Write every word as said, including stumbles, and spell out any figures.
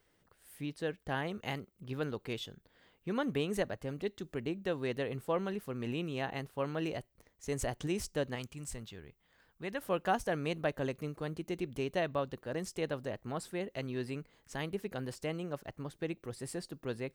feature, time, and given location. Human beings have attempted to predict the weather informally for millennia and formally at, since at least the nineteenth century. Weather forecasts are made by collecting quantitative data about the current state of the atmosphere and using scientific understanding of atmospheric processes to project